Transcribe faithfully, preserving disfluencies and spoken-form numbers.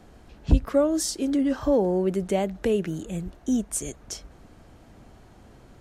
He crawls into the hole with the dead baby and eats it.